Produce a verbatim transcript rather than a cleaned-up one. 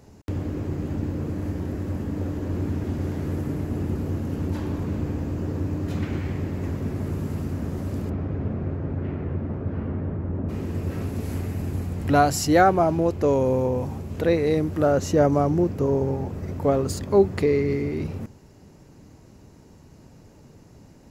Plus Yamamoto, three M plus Yamamoto equals okay.